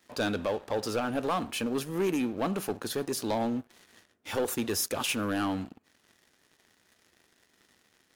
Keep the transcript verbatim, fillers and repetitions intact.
down to Balthazar and had lunch, and it was really wonderful because we had this long, healthy discussion around